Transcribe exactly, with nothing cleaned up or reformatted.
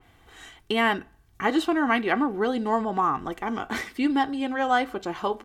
And I just want to remind you, I'm a really normal mom. Like I'm a, if you met me in real life, which I hope